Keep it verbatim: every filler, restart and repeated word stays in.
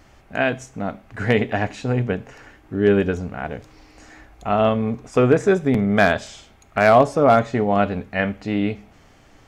That's not great actually, but really doesn't matter. Um, so this is the mesh. I also actually want an empty